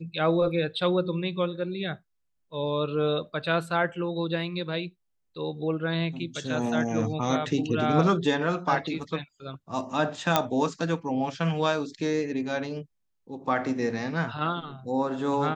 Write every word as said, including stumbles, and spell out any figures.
क्या हुआ कि अच्छा हुआ तुमने ही कॉल कर लिया। और पचास साठ लोग हो जाएंगे भाई, तो बोल रहे हैं कि अच्छा। पचास साठ लोगों हाँ का ठीक है पूरा ठीक है, मतलब जनरल हर पार्टी चीज का मतलब इंतजाम। अ- अच्छा, बॉस का जो प्रमोशन हुआ है उसके रिगार्डिंग वो पार्टी दे रहे हैं ना। हाँ और जो हाँ